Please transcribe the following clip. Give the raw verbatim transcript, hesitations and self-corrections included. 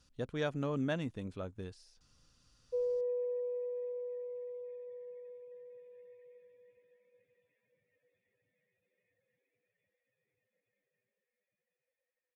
Yet we have known many things like this.